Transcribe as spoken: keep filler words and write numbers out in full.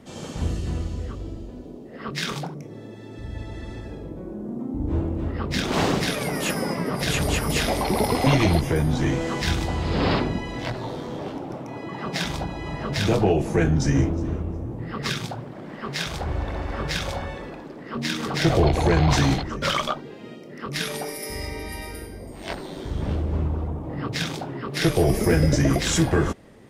Feeding frenzy. Double frenzy. Triple frenzy. Triple frenzy. Super